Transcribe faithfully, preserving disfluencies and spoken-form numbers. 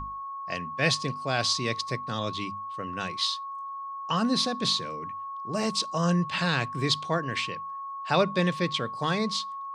and best-in-class C X technology from NICE. On this episode, let's unpack this partnership, how it benefits our clients,